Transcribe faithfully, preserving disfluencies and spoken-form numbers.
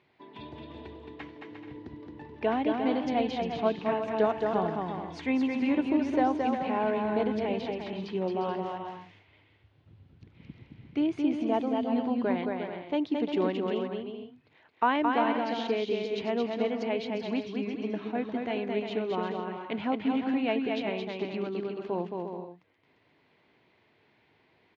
guided meditation podcast dot com, streaming beautiful self-empowering meditation into your life. This is Natalie Hubel-Grant. Thank you for joining me. I am guided to share these channeled meditations with you in the hope that they enrich your life and help you to create the change that you are looking for.